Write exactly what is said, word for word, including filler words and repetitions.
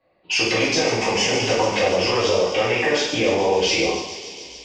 S'utilitzen en funcions de contramesures electròniques i avaluació.